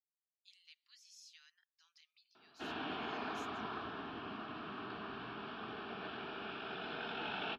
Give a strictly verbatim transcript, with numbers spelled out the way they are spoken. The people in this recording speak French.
Il les positionne dans des milieux surréalistes.